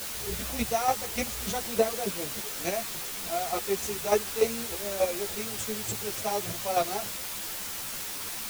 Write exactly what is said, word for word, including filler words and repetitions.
de cuidar daqueles que já cuidaram da gente, né? A, a terceira idade tem, eu tenho um serviço prestado no Paraná,